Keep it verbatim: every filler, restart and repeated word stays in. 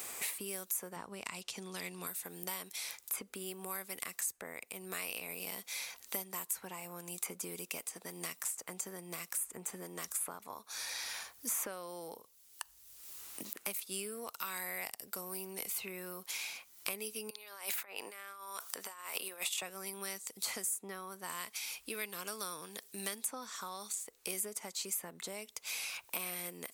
field so that way I can learn more from them to be more of an expert in my area, then that's what I will need to do to get to the next and to the next and to the next level. So if you are going through anything in your life right now that you are struggling with, just know that you are not alone. Mental health is a touchy subject, and